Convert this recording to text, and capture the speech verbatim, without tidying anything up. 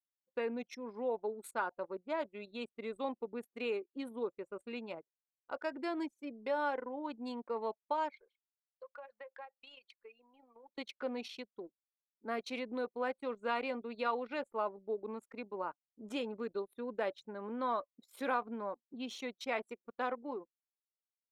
что на чужого усатого дядю есть резон побыстрее из офиса слинять. А когда на себя родненького пашешь, то каждая копеечка и минуточка на счету. На очередной платеж за аренду я уже, слава богу, наскребла. День выдался удачным, но все равно еще часик поторгую.